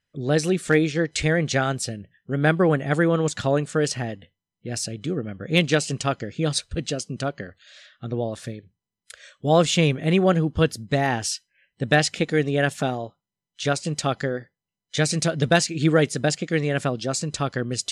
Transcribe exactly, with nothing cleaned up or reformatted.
Leslie Frazier, Taron Johnson. Remember when everyone was calling for his head? Yes, I do remember. And Justin Tucker. He also put Justin Tucker on the Wall of Fame. Wall of Shame. Anyone who puts Bass, the best kicker in the N F L, Justin Tucker. Justin, Tu- the best. He writes the best kicker in the N F L. Justin Tucker missed